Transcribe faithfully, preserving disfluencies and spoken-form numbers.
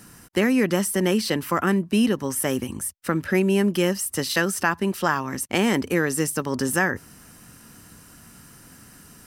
They're your destination for unbeatable savings, from premium gifts to show-stopping flowers and irresistible dessert.